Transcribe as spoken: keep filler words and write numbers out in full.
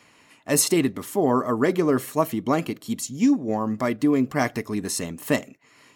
As stated before, a regular fluffy blanket keeps you warm by doing practically the same thing.